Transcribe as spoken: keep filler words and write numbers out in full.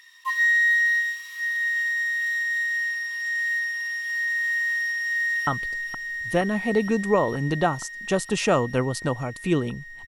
Then I had a good roll in the dust just to show there was no hard feeling.